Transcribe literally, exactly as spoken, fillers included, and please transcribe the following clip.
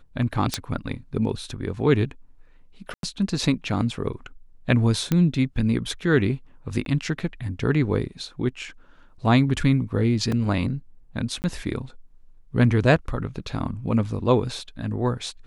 and consequently the most to be avoided, he crossed into Saint John's Road, and was soon deep in the obscurity of the intricate and dirty ways which, lying between Gray's Inn Lane and Smithfield, render that part of the town one of the lowest and worst